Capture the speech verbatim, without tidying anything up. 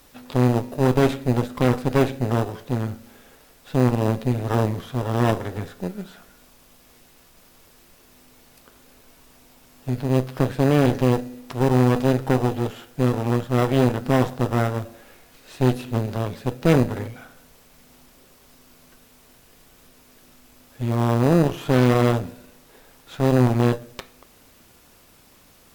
toimub kuueteistkümnendast kaheksateistkümnenda augustini samamoodi Roomussaare laagrikeskuses. Ja tuletatakse meelde, et Võrumaa adventkogudus peab oma saja viiendat aastapäeva seitsmendal septembril. Ja uus sõnum, et